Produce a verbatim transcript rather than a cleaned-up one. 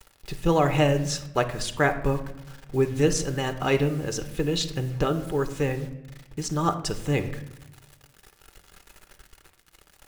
to fill our heads like a scrapbook with this and that item as a finished and done-for thing is not to think.